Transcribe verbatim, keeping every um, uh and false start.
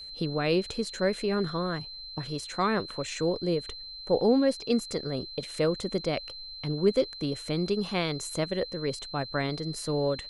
He waved his trophy on high, but his triumph was short-lived, for almost instantly it fell to the deck, and with it the offending hand severed at the wrist by Brandon's sword.